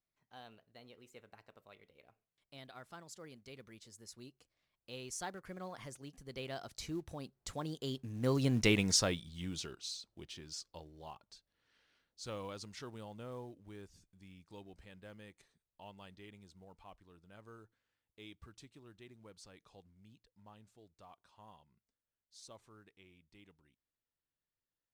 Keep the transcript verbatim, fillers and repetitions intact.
um, then you at least have a backup of all your data. And our final story in data breaches this week, a cybercriminal has leaked the data of two point two eight million dating site users, which is a lot. So as I'm sure we all know, with the global pandemic, online dating is more popular than ever. A particular dating website called meet mindful dot com suffered a data breach.